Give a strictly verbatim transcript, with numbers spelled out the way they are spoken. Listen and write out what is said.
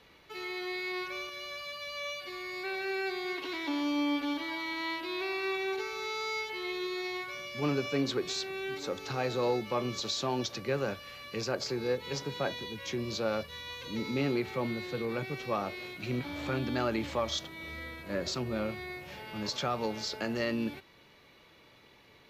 One of the things which sort of ties all Burns' songs together is actually the, is the fact that the tunes are mainly from the fiddle repertoire. He found the melody first uh, somewhere on his travels, and then